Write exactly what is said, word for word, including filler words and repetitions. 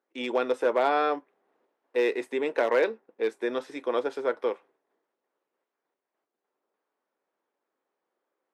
Y cuando se va eh, Steven Carell, este, no sé si conoces a ese actor.